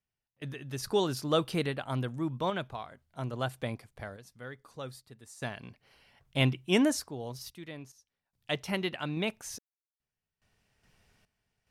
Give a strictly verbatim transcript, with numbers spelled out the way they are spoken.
The, the school is located on the Rue Bonaparte on the left bank of Paris, very close to the Seine. And in the school, students attended a mix